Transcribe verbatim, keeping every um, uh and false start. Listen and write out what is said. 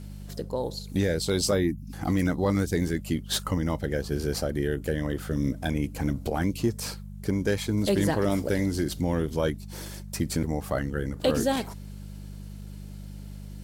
the goals. Yeah, so it's like, I mean, one of the things that keeps coming up, I guess, is this idea of getting away from any kind of blanket conditions exactly. being put on things. It's more of like teaching a more fine-grained approach. Exactly.